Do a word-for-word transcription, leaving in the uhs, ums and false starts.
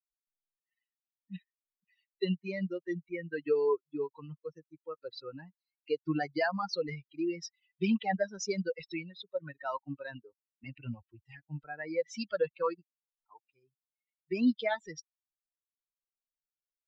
Te entiendo, te entiendo. Yo, yo conozco ese tipo de personas que tú las llamas o les escribes, ven, ¿qué andas haciendo? Estoy en el supermercado comprando. Ven, pero no fuiste a comprar ayer. Sí, pero es que hoy. Ah, ok. Ven, ¿y qué haces?